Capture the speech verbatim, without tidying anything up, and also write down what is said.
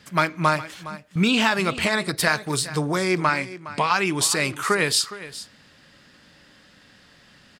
My, my, my, my, me having me a panic attack was the way my body was saying, Chris,